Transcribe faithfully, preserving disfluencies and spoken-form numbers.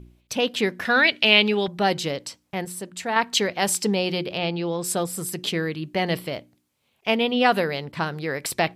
Take your current annual budget and subtract your estimated annual Social Security benefit and any other income you're expecting